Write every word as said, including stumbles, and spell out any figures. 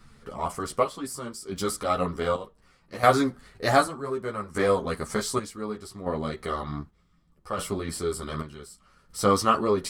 offer, especially since it just got unveiled. It hasn't it hasn't really been unveiled like officially. It's really just more like um, press releases and images. So it's not really